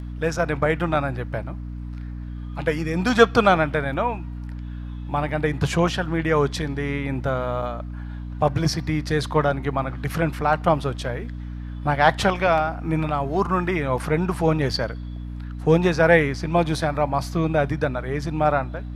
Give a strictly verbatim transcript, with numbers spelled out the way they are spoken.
లేదు సార్ నేను బయట ఉన్నానని చెప్పాను. అంటే ఇది ఎందుకు చెప్తున్నానంటే, నేను మనకంటే ఇంత సోషల్ మీడియా వచ్చింది, ఇంత పబ్లిసిటీ చేసుకోవడానికి మనకు డిఫరెంట్ ప్లాట్ఫామ్స్ వచ్చాయి. నాకు యాక్చువల్గా నిన్న నా ఊరు నుండి ఒక ఫ్రెండ్ ఫోన్ చేశారు. ఫోన్ చేశారే సినిమా చూశాను రా మస్తు ఉంది అది ఇది అన్నారు. ఏ సినిమా రా అంటే